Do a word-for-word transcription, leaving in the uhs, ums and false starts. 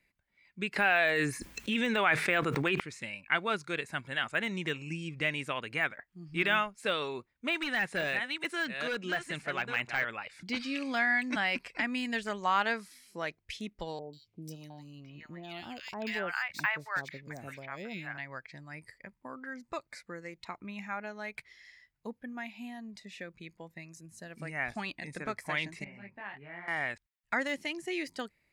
Because even though I failed at the waitressing, I was good at something else. I didn't need to leave Denny's altogether, mm-hmm. you know? So maybe that's a, I think it's a yeah. good lesson for like my entire life. Did you learn like, I mean, there's a lot of like people dealing. You know, I, I worked, you know, I, I worked in Subway, and then I worked in like Borders Books where they taught me how to like open my hand to show people things instead of like yes, point at the book section, things like that. Yes. Are there things that you still